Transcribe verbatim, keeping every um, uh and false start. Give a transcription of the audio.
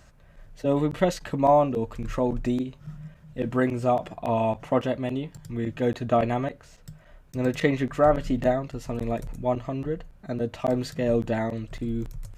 So if we press Command or Control D, it brings up our project menu, and we go to Dynamics. I'm going to change the gravity down to something like one hundred and the time scale down to